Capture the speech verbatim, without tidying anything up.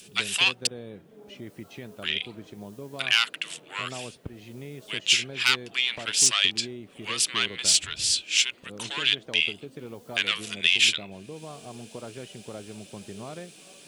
de încredere și eficient al Republicii Moldova în a o sprijini să urmeze parcursul ei firesc european. În ce privește autoritățile locale din Republica Moldova, am încurajat și încurajăm în continuare